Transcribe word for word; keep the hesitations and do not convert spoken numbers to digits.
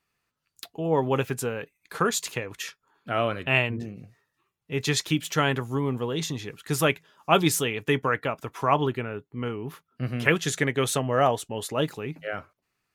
Or what if it's a cursed couch? Oh, and, it, and mm. it just keeps trying to ruin relationships. Because, like, obviously, if they break up, they're probably going to move. Mm-hmm. Couch is going to go somewhere else, most likely. Yeah.